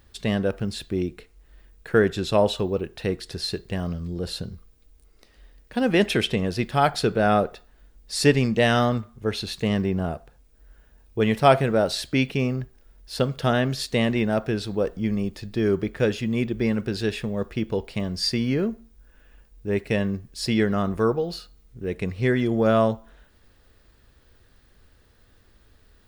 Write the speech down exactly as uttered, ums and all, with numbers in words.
stand up and speak. Courage is also what it takes to sit down and listen. Kind of interesting as he talks about sitting down versus standing up. When you're talking about speaking, sometimes standing up is what you need to do because you need to be in a position where people can see you. They can see your nonverbals. They can hear you well.